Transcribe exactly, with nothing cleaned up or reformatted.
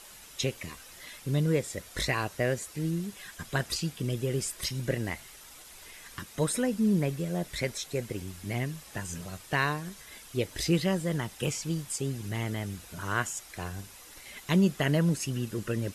čeká. Jmenuje se Přátelství a patří k neděli stříbrné. A poslední neděle před Štědrým dnem, ta zlatá, je přiřazena ke svíci jménem Láska. Ani ta nemusí být úplně